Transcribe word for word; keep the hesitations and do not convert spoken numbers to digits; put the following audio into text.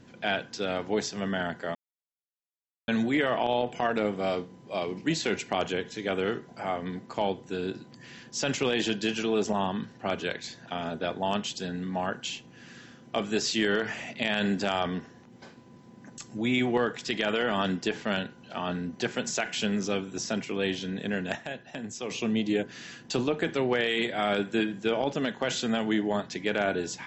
at uh, Voice of America. And we are all part of a, a research project together um, called the Central Asia Digital Islam Project uh, that launched in March of this year. And um, we work together on different on different sections of the Central Asian internet and social media to look at the way uh, the the ultimate question that we want to get at is